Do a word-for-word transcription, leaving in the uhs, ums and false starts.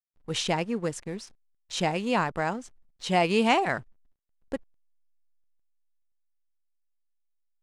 with shaggy whiskers, shaggy eyebrows, shaggy hair.